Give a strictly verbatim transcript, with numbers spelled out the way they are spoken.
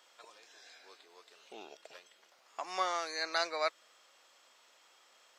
Okay okay thank you. அம்மா நாங்கள் வர